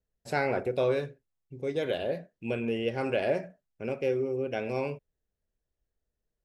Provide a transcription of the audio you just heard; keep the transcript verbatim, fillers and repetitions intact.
sang lại cho tôi ấy, với giá rẻ. Mình thì ham rẻ mà nó kêu đàn ngon.